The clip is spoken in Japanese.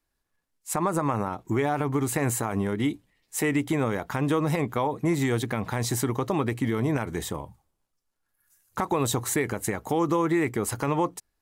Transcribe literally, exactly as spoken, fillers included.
様々なウェアラブルセンサーにより、生理機能や感情の変化をにじゅうよじかん監視することもできるようになるでしょう。過去の食生活や行動履歴を遡って